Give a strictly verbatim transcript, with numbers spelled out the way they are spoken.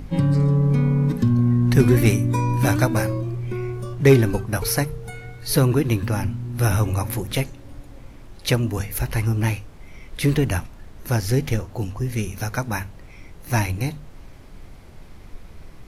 Thưa quý vị và các bạn, đây là mục đọc sách do Nguyễn Đình Toàn và Hồng Ngọc phụ trách. Trong buổi phát thanh hôm nay, chúng tôi đọc và giới thiệu cùng quý vị và các bạn vài nét